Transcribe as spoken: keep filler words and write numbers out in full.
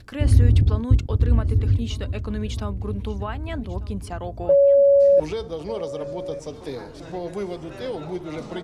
Підкреслюють, планують отримати технічно-економічне обґрунтування до кінця року. Уже должно разработаться ТЭО. По выводу ТЭО будет уже принято